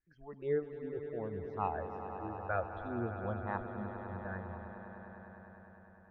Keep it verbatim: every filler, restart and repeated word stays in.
His were nearly uniform in size, with about two and one-half feet in diameter.